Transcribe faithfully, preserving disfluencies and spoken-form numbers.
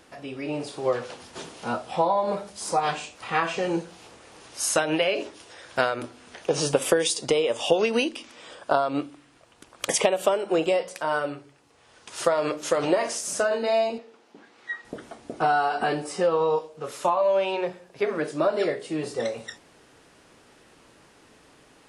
The readings for uh, Palm slash Passion Sunday. Um, this is the first day of Holy Week. Um, it's kind of fun. We get um, from from next Sunday uh, until the following. I can't remember if it's Monday or Tuesday.